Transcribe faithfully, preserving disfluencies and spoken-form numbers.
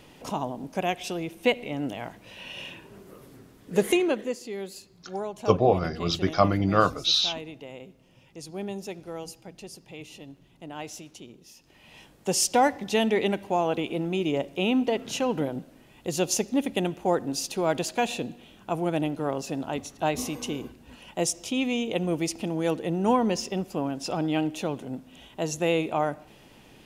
column could actually fit in there. The theme of this year's World Telecommunication The boy was becoming nervous. Society Day is women's and girls' participation in I C Ts. The stark gender inequality in media aimed at children is of significant importance to our discussion of women and girls in I C T, as T V and movies can wield enormous influence on young children as they are